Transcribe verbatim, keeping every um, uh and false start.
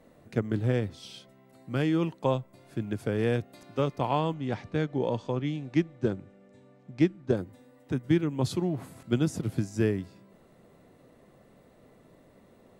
كملهاش. ما يلقى في النفايات ده طعام يحتاجه آخرين جدا جدا. تدبير المصروف، بنصرف ازاي؟